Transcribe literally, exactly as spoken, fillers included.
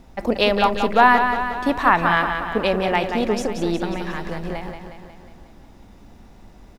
แต่คุณเอมลองคิดว่าที่ผ่านมาคุณเอมมีอะไรที่รู้สึกดีบ้างไหมคะเดือนที่แล้ว